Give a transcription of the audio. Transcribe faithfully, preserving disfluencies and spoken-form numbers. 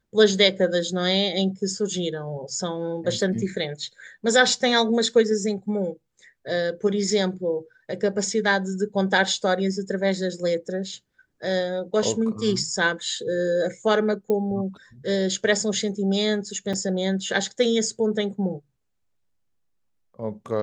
pelas décadas, não é? Em que surgiram, são Sim, bastante sim. diferentes. Mas acho que têm algumas coisas em comum. Uh, por exemplo, a capacidade de contar histórias através das letras. Uh, gosto Ok, muito disso, sabes? Uh, a forma como ok. uh, expressam os sentimentos, os pensamentos. Acho que têm esse ponto em comum. Ok,